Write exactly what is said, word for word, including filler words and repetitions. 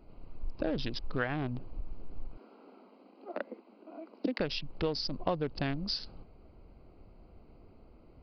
That is just grand. Alright, I think I should build some other things.